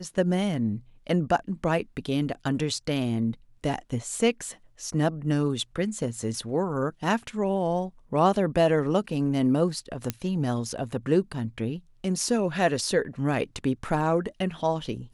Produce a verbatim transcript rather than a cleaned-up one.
As the men in Button-Bright began to understand that the six snub-nosed princesses were, after all, rather better looking than most of the females of the Blue Country, and so had a certain right to be proud and haughty,